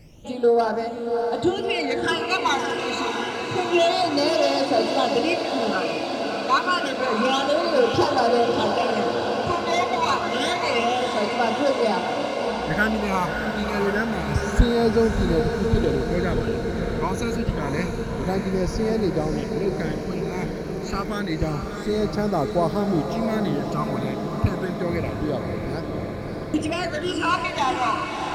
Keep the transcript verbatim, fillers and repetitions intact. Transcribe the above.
ဒီလိုပါပဲအထူးဖြင့်ရခိုင်ကမှာဆိုလို့ရှိရင်ပြည်ရဲ့နေရဲဆိုတော့တတိပြုနေတာဘာမှလည်းပြရလေးကိုဖြတ်လာတဲ့အခါကျရင်ပြည်ရဲ့နေရဲဆိုတော့တွေ့ကြရခိုင်ပြည်နယ်ဟာပြည်နယ်တွေထဲမှာဆင်းရဲဆုံးပြည်နယ်တစ်ခုဖြစ်တယ်လို့ပြောကြပါတယ်။ဘောင်ဆက်စုကြည့်ပါလေ။ရခိုင်ပြည်နယ်ဆင်းရဲနေကြောင်းနဲ့လူကန်ခွင့်အားရှားပါနေကြောင်းဆင်းရဲချမ်းသာကွာဟမှုကြီးမားနေတဲ့အကြောင်းကိုလည်းထည့်သွင်းပြောခဲ့တာတွေ့ရပါတယ်နော်။ဒီကနေ့သတိထားခဲ့ကြတော့